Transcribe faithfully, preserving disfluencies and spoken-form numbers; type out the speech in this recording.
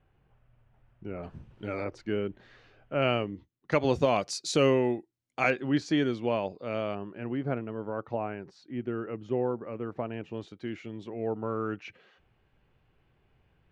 Yeah. Yeah, that's good. Um, a couple of thoughts. So I, we see it as well. Um, and we've had a number of our clients either absorb other financial institutions or merge